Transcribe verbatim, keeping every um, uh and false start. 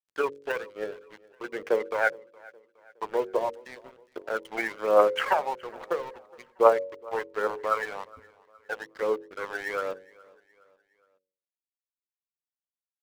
still steady, yeah. We've been coming back for most of the off-season as we've uh, traveled the world. We've like support for everybody on every coast and every uh,